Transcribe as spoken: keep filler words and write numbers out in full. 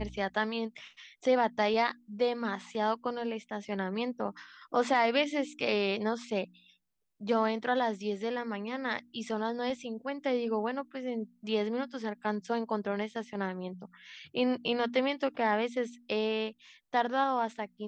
universidad también se batalla demasiado con el estacionamiento. O sea, hay veces que, no sé, yo entro a las diez de la mañana y son las nueve cincuenta y digo, bueno, pues en diez minutos alcanzo a encontrar un estacionamiento. Y, y no te miento que a veces he tardado hasta quince